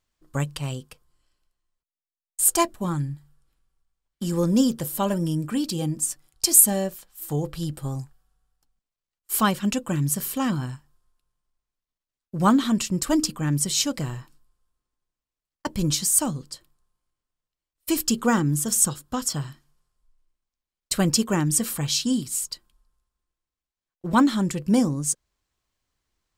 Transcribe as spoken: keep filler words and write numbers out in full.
bread cake. Step one. You will need the following ingredients to serve four people. five hundred grams of flour, one hundred twenty grams of sugar, a pinch of salt, fifty grams of soft butter, twenty grams of fresh yeast, one hundred mils